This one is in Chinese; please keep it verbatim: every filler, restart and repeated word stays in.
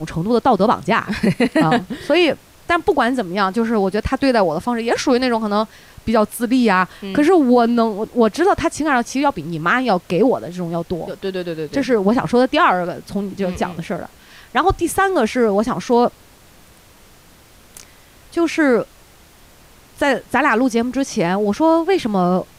程度的道德绑架啊。所以，但不管怎么样，就是我觉得他对待我的方式也属于那种可能比较自立啊。嗯、可是我能我知道他情感上其实要比你妈要给我的这种要多。对对对对对，这是我想说的第二个从你这讲的事儿了。嗯嗯然后第三个是我想说，就是在咱俩录节目之前，我说为什么